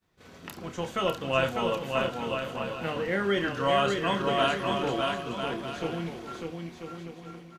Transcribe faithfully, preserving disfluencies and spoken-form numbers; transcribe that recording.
Which will fill up the live well up. Live, live, live, live. Now the aerator draws. I'll go back. I'll go back. So when, so when, so when, so when.